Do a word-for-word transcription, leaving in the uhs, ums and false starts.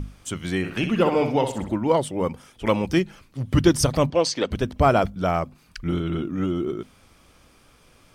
se faisait régulièrement voir sur le couloir, sur, sur la montée, ou peut-être certains pensent qu'il a peut-être pas la, la, le, le,